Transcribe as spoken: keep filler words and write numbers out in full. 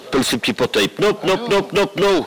Pulsy people type. Nope, nope, nope, nope, no.